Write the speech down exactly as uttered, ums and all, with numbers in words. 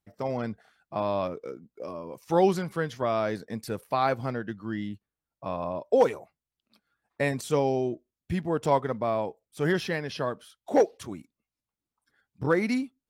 throwing uh, uh, frozen French fries into five hundred degree uh, oil. And so people are talking about, so here's Shannon Sharp's quote tweet. Brady